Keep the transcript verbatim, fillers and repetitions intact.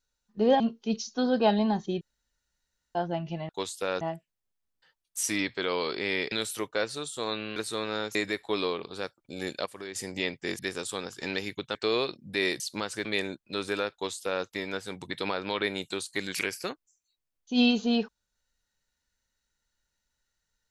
De verdad, qué chistoso que hablen así, o sea, en general. Costa. Sí, pero eh, en nuestro caso son personas eh, de color, o sea, le- afrodescendientes de esas zonas. En México también todo, de, más que también los de la costa tienden a ser un poquito más morenitos que el resto. Sí, sí,